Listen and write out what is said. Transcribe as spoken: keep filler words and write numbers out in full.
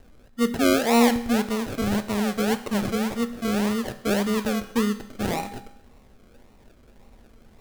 The two odd people sat on their cousins with hands folded and feet crossed.